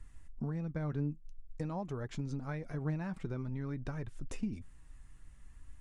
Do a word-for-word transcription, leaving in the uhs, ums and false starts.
ran about in, in all directions, and I, I ran after them and nearly died of fatigue.